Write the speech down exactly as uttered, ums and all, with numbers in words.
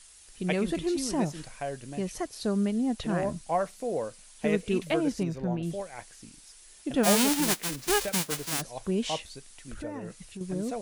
He knows it himself. He has said so many a time. In R four, he would do anything for me. You don't know how to wish, pray, if you will.